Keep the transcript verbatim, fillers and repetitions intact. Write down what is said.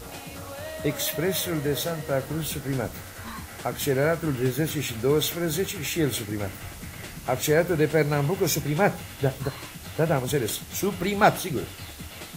Expresul de Santa Cruz suprimat. Acceleratul de zece și doisprezece și el suprimat. Acceleratul de Pernambuco suprimat. Da, da, da, da, am înțeles. Suprimat, sigur.